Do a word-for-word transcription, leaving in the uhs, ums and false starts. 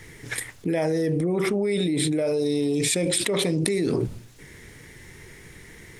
La de Bruce Willis, la de Sexto Sentido.